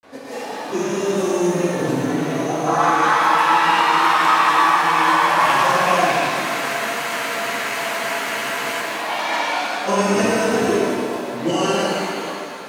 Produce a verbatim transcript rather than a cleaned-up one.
On the count of one,